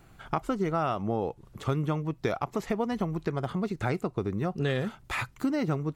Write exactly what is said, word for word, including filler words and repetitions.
앞서 제가 뭐 전 정부 때, 앞서 세 번의 정부 때마다 한 번씩 다 있었거든요. 네. 박근혜 정부